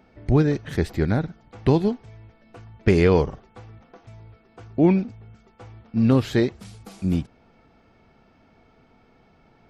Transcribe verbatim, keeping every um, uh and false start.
puede gestionar todo peor. Un no sé ni